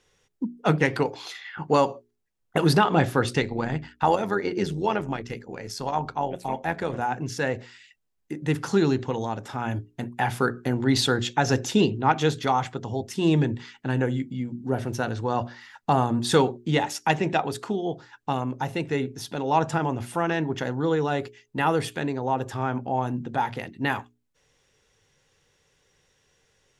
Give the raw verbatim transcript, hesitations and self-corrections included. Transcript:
Okay, cool. Well, it was not my first takeaway. However, it is one of my takeaways. So I'll I'll, I'll echo that and say they've clearly put a lot of time and effort and research as a team, not just Josh, but the whole team. And, and I know you, you reference that as well. Um, so yes, I think that was cool. Um, I think they spent a lot of time on the front end, which I really like. Now they're spending a lot of time on the back end. Now,